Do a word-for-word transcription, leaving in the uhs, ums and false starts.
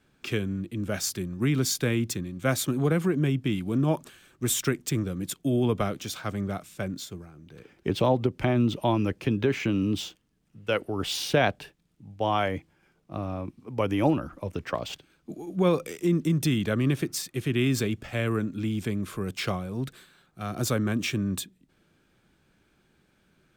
can invest in real estate, in investment, whatever it may be. We're not restricting them. It's all about just having that fence around it. It all depends on the conditions that were set by uh, by the owner of the trust. Well, in, indeed. I mean, if it's if it is a parent leaving for a child, uh, as I mentioned,